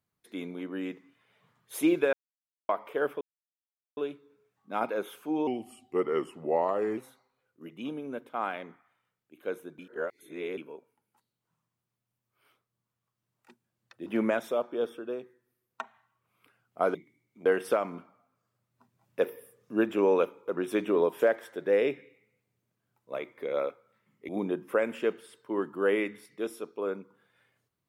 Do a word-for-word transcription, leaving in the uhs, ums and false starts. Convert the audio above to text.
we read, "See them walk carefully, not as fools, but as wise, redeeming the time, because the day is evil." Did you mess up yesterday? Are there some residual, residual effects today, like uh, wounded friendships, poor grades, discipline,